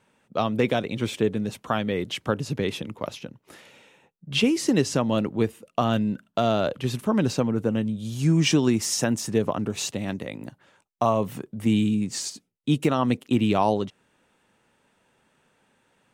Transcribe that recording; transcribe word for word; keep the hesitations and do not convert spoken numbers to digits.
Um, they got interested in this prime age participation question. Jason is someone with an uh, Jason Furman is someone with an unusually sensitive understanding of these economic ideology.